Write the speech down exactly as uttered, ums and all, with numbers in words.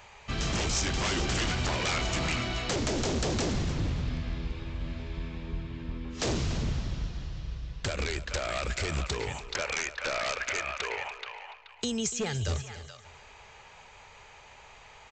Você vai ouvir falar de mim. Carreta Argento. Carreta Argento. Iniciando.